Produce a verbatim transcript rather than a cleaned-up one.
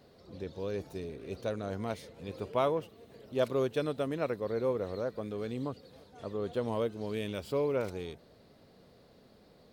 de poder este, estar una vez más en estos pagos y aprovechando también a recorrer obras, ¿verdad? Cuando venimos aprovechamos a ver cómo vienen las obras de